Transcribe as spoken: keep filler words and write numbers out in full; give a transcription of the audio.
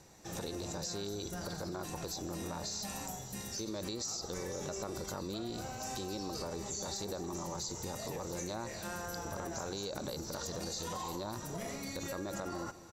terindikasi terkena COVID sembilan belas. Tim medis eh, datang ke kami ingin mengklarifikasi dan mengawasi pihak keluarganya, barangkali ada interaksi dan sebagainya, dan kami akan